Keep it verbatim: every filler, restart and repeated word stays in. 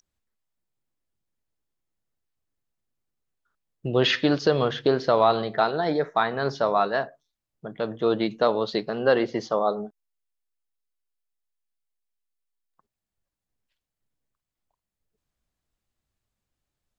मुश्किल से मुश्किल सवाल निकालना, ये फाइनल सवाल है। मतलब जो जीता वो सिकंदर इसी सवाल में।